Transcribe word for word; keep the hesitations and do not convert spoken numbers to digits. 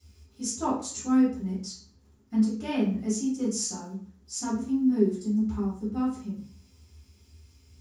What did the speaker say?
He stopped to open it, and again as he did so something moved in the path above him.